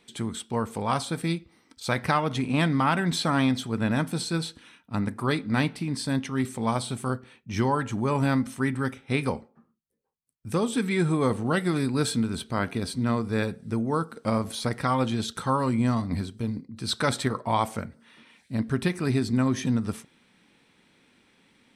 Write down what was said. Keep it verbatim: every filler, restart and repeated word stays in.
to explore philosophy, psychology, and modern science with an emphasis on the great nineteenth century philosopher George Wilhelm Friedrich Hegel. Those of you who have regularly listened to this podcast know that the work of psychologist Carl Jung has been discussed here often, and particularly his notion of the